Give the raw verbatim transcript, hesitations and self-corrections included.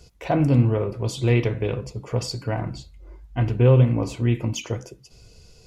Camden Road was later built across the grounds, and the building was reconstructed.